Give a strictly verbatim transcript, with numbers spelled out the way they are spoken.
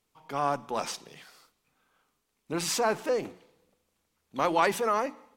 God blessed me. There's a sad thing. My wife and I,